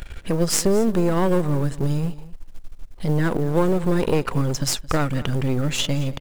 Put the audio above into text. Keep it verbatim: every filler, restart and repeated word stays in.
It will soon be all over with me, and not one of my acorns has sprouted under your shade.